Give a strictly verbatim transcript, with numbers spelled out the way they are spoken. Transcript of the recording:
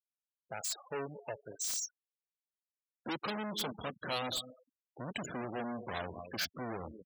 Das Homeoffice. Willkommen zum Podcast Gute Führung braucht Gespür.